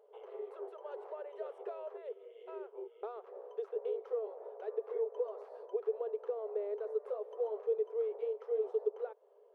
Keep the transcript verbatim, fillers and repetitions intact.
Too, too much money, just call me. Uh, uh, this the intro, like the fuel bus. With the money come, man, that's a tough one. twenty-three inch rims with the black.